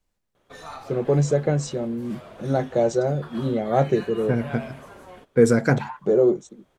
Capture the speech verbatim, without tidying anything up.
Tú no pones esa canción en la casa ni abate, pero, Te sacan. pero sí.